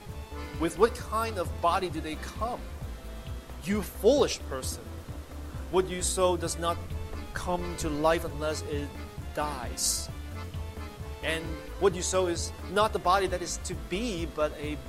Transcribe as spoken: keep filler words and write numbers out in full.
With what kind of body do they come? You foolish person. What you sow does not come to life unless it dies. And what you sow is not the body that is to be, but a